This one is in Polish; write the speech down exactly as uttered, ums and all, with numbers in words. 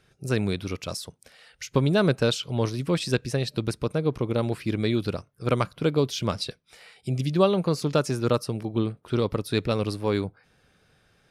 Zajmuje dużo czasu. Przypominamy też o możliwości zapisania się do bezpłatnego programu firmy Jutra, w ramach którego otrzymacie indywidualną konsultację z doradcą Google, który opracuje plan rozwoju,